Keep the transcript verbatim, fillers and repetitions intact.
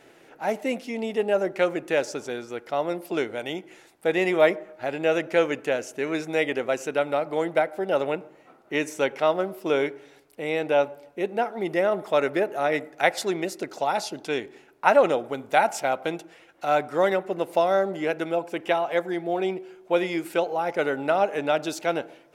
I think you need another COVID test. I said, it's a common flu, honey. But anyway, I had another COVID test. It was negative. I said, I'm not going back for another one. It's the common flu. And uh, it knocked me down quite a bit. I actually missed a class or two. I don't know when that's happened. Uh, growing up on the farm, you had to milk the cow every morning, whether you felt like it or not. And I just kind of